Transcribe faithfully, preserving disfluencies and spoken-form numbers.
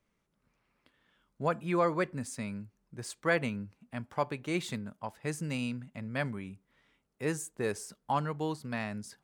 What you are witnessing, the spreading and propagation of his name and memory, is this honorable man's